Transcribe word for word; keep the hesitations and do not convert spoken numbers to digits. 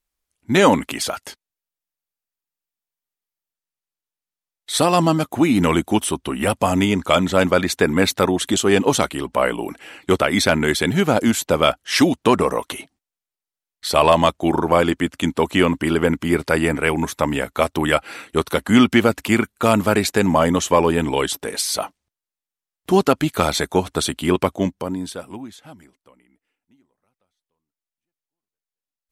Neonkisat. Salama McQueen oli kutsuttu Japaniin kansainvälisten mestaruuskisojen osakilpailuun, jota isännöi sen hyvä ystävä Shu Todoroki. Salama kurvaili pitkin Tokion pilvenpiirtäjien reunustamia katuja, jotka kylpivät kirkkaan väristen mainosvalojen loisteessa. Tuota pikaa se kohtasi kilpakumppaninsa Lewis Hamiltonin.